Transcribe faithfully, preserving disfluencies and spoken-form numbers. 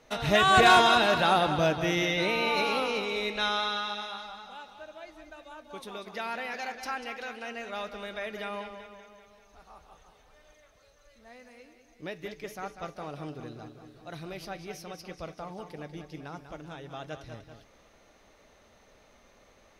है प्यारा मदीना। कुछ लोग जा रहे हैं, अगर अच्छा निकल नहीं निकल रहा हो तो मैं बैठ जाऊं। नहीं नहीं, मैं दिल के साथ पढ़ता हूं अल्हम्दुलिल्लाह, और हमेशा ये समझ के पढ़ता हूं कि नबी की नात पढ़ना इबादत है।